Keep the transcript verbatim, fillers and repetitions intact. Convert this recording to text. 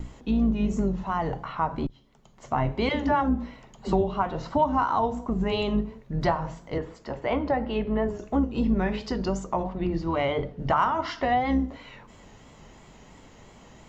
In diesem Fall habe ich zwei Bilder. So hat es vorher ausgesehen. Das ist das Endergebnis und ich möchte das auch visuell darstellen.